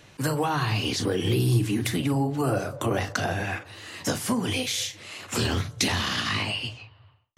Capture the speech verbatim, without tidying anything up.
The wise will leave you to your work, Wrecker. The foolish will die.